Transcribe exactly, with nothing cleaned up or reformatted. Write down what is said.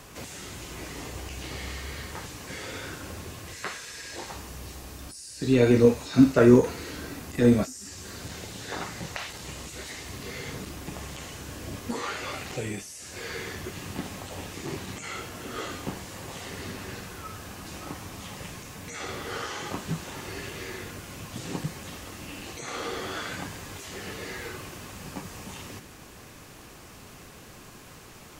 すり上げの反対をやります。これの反対です。